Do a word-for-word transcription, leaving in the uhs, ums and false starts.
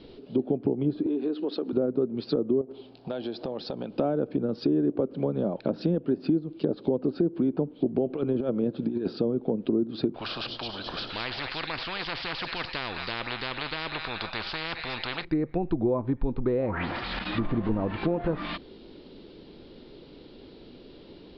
do compromisso e responsabilidade do administrador na gestão orçamentária, financeira e patrimonial. Assim, é preciso que as contas reflitam o bom planejamento, direção e controle dos recursos públicos. Mais informações, acesse o portal w w w ponto t c e ponto m t ponto gov ponto b r. Do Tribunal de Contas,